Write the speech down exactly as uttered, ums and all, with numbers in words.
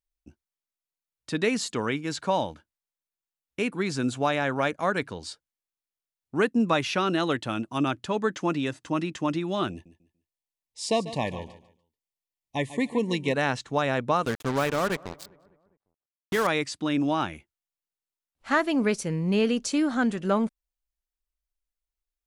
Today's story is called Eight Reasons Why I Write Articles. Written by Sean Ellerton on October twentieth, twenty twenty-one. Subtitled, I frequently get asked why I bother to write articles. Here I explain why. Having written nearly two hundred long